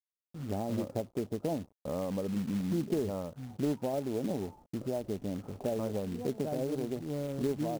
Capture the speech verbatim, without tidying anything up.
यहाँ ये खपते थे कौन मतलब ठीक है हाँ लो पाल हुआ ना वो क्या कहते हैं उनको क्या ये तो क्या हो गया लो पाल